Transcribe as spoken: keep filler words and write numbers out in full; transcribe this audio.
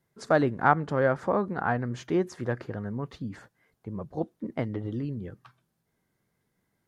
Die kurzweiligen Abenteuer folgen einem stets wiederkehrenden Motiv: dem abrupten Ende der Linie.